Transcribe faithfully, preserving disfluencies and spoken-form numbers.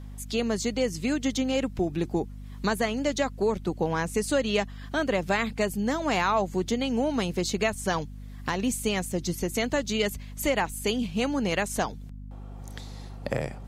esquemas de desvio de dinheiro público. Mas ainda de acordo com a assessoria, André Vargas não é alvo de nenhuma investigação. A licença de sessenta dias será sem remuneração. É,